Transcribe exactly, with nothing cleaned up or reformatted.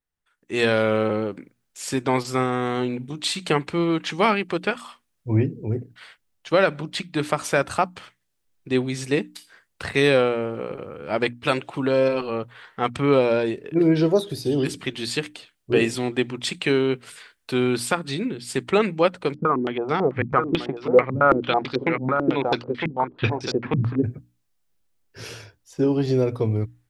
Et euh, c'est dans un, une boutique un peu, tu vois, Harry Potter? Oui, oui. Tu vois, la boutique de farce et attrape des Weasley, très euh, avec plein de couleurs, euh, un peu euh, Oui, oui, je vois ce que c'est, oui. l'esprit du cirque. Ben, Oui. ils ont des boutiques euh, de sardines. C'est plein de boîtes comme ça dans le magasin avec un peu ces couleurs-là. J'ai l'impression de rentrer dans cette boutique. C'est trop stylé. C'est original quand même.